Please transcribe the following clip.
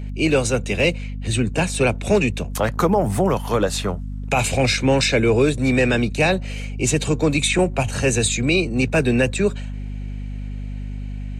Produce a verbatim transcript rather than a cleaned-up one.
et leurs intérêts. Résultat, cela prend du temps. Comment vont leurs relations ? Pas franchement chaleureuse, ni même amicale, et cette reconduction pas très assumée n'est pas de nature